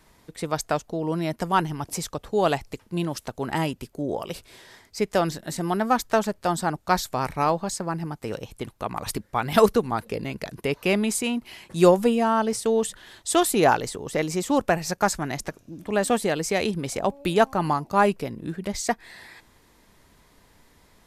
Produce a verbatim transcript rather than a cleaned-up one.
Yksi vastaus kuuluu niin, että vanhemmat siskot huolehti minusta, kun äiti kuoli. Sitten on semmoinen vastaus, että on saanut kasvaa rauhassa. Vanhemmat ei ole ehtinyt kamalasti paneutumaan kenenkään tekemisiin. Joviaalisuus, sosiaalisuus. Eli siis suurperheessä kasvaneesta tulee sosiaalisia ihmisiä, oppii jakamaan kaiken yhdessä.